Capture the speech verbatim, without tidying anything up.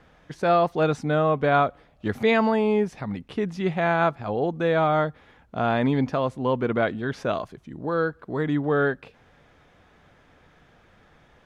yourself. Let us know about your families, how many kids you have, how old they are, uh, and even tell us a little bit about yourself. If you work, where do you work?